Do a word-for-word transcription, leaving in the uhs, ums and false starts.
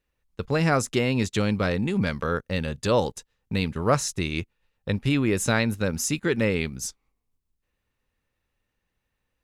The Playhouse gang is joined by a new member, an adult, named Rusty, and Pee-wee assigns them secret names.